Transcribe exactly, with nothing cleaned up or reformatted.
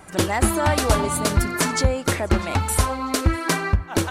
Vanessa, you are listening to D J Kirby Mix.